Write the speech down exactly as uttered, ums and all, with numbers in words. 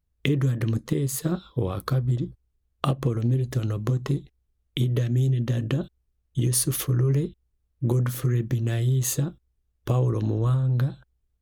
Edward Mutesa owa kabiri, Apollo Milton Obote, Idi Amin Dada, Yusuf Lule, Godfrey Binaisa, Paulo Muwanga,